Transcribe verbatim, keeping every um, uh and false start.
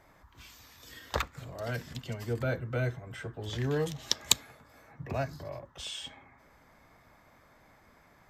All right, can we go back to back on triple zero? Black box.